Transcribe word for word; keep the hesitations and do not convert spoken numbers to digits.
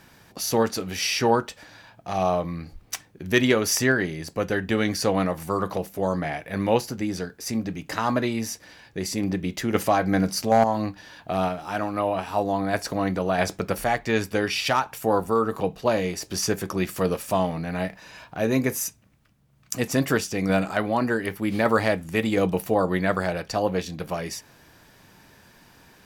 sorts of short um, video series, but they're doing so in a vertical format. And most of these are seem to be comedies. They seem to be two to five minutes long. Uh, I don't know how long that's going to last, but the fact is they're shot for vertical play specifically for the phone. And I, I think it's it's interesting that I wonder if we never had video before, we never had a television device,